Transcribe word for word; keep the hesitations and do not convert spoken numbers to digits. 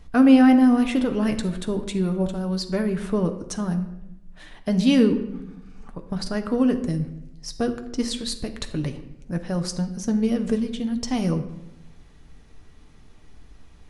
Oh me, I know, I should have liked to have talked to you of what I was very full at the time. And you, what must I call it then, spoke disrespectfully of Helston as a mere village in a tale.